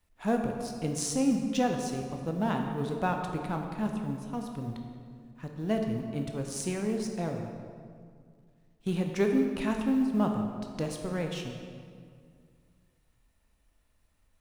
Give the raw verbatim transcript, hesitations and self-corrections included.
Herbert's insane jealousy of the man who was about to become Catherine's husband had led him into a serious error. He had driven Catherine's mother to desperation.